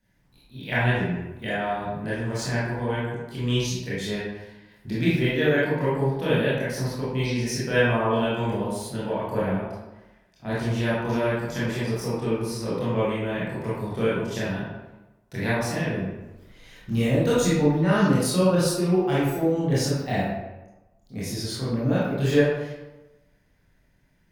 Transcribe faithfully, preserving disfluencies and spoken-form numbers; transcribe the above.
Já nevím. Já nevím vlastně, na koho jako tím míří, takže kdybych věděl, jako pro koho to je, tak jsem schopný říct, jestli to je málo nebo moc, nebo akorát. Ale tím, že já pořád jako přemýšlím za celou tu dobu, co se o tom bavíme, jako pro koho to je určené, tak já vlastně nevím. Mně to připomíná něco ve stylu iPhone deset R. Jestli se shodneme, protože